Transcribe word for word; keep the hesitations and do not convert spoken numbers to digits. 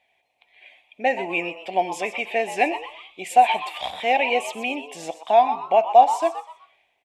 Ma d win n tlemẓit ifazen, iṣaḥ-d fexxir, yasmin, tzeqqa, baṭas,